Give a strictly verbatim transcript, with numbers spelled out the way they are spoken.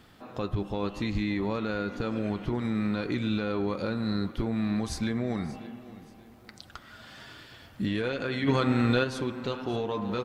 حق تقاته ولا تموتن إلا وأنتم مسلمون. يا أيها الناس اتقوا ربكم